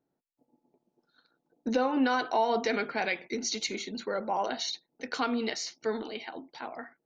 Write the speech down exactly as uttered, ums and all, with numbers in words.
Though not all democratic institutions were abolished, the communists firmly held power.